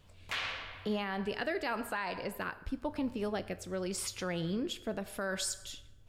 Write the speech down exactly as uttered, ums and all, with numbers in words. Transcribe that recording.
And the other downside is that people can feel like it's really strange for the first